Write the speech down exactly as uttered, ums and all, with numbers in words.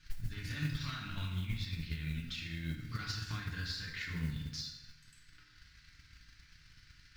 They then plan on using him to gratify their sexual needs.